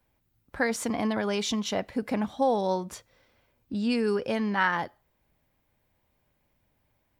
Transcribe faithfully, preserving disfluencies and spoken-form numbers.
person in the relationship who can hold you in that